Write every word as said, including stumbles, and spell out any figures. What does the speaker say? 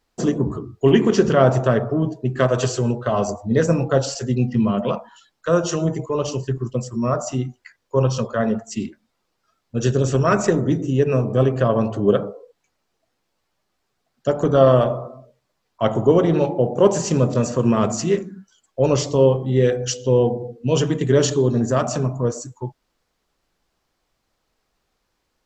sliku koliko će trajati taj put i kada će se on ukazati. Mi ne znamo kada će se dignuti magla, kada ćemo vidjeti konačnu sliku transformacije i konačnog krajnjeg cilja. Znači, transformacija je u biti jedna velika avantura. Tako da, ako govorimo o procesima transformacije, ono što, je, što može biti greška u organizacijama koje se,